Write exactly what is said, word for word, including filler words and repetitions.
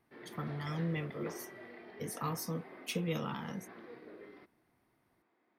from non-members is also trivialized.